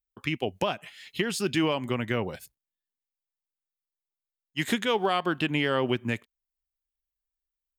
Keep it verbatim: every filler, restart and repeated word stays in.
people. But here's the duo I'm going to go with. You could go Robert De Niro with Nick.